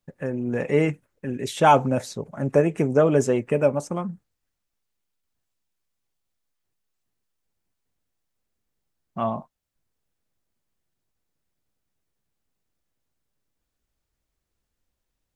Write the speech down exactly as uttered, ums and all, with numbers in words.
الايه الشعب نفسه. انت ليك في دولة زي كده مثلا؟ اه.